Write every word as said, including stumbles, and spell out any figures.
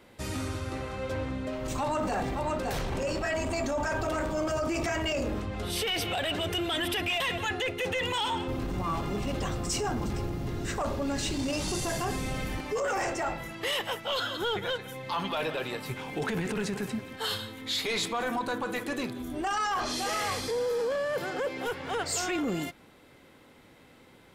খবরদার খবরদার, এই বাড়িতে ঢোকার তোমার কোনো অধিকার নেই। শেষবারের মতন মানুষটাকে একবার দেখতে দিন মা। মা বলে ডাকছে আমাকে, সর্বনাশী মেয়ে কোথাকার, দূর হয়ে যাও। আমি বাইরে দাঁড়িয়ে আছি, ওকে ভেতরে যেতে দিন, শেষবারের মতো একবার দেখতে দিন। না শ্রীময়ী